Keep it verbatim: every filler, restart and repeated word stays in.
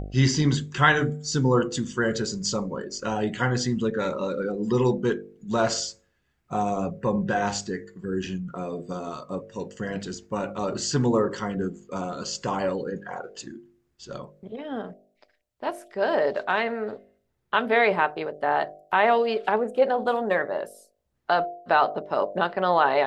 He seems kind of similar to Francis in some ways. Uh, he kind of seems like a, a, a little bit less uh, bombastic version of uh, of Pope Francis, but a similar kind of uh, style and attitude. So Yeah, that's good. I'm I'm very happy with that. I always I was getting a little nervous about the Pope, not gonna lie.